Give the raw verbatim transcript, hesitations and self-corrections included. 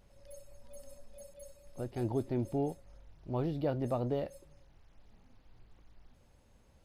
avec un gros tempo. On va juste garder Bardet.